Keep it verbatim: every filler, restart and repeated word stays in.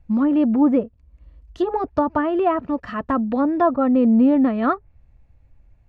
मैले बुझेँ। के म तपाईँले आफ्नो खाता बन्द गर्ने निर्णय